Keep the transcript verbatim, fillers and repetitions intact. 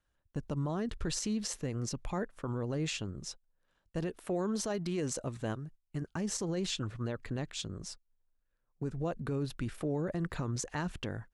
that the mind perceives things apart from relations, that it forms ideas of them in isolation from their connections, with what goes before and comes after,